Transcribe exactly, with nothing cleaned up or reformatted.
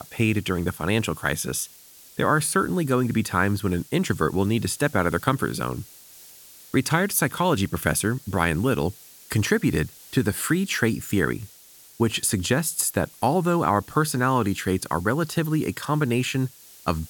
paid during the financial crisis, there are certainly going to be times when an introvert will need to step out of their comfort zone. Retired psychology professor Brian Little contributed to the free trait theory, which suggests that although our personality traits are relatively a combination of